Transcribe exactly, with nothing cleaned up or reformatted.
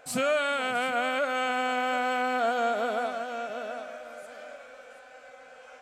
से